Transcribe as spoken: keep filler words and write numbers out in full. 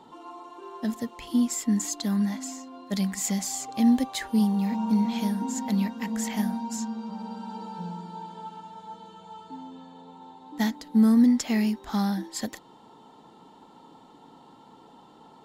of the peace and stillness that exists in between your inhales and your exhales. That momentary pause at the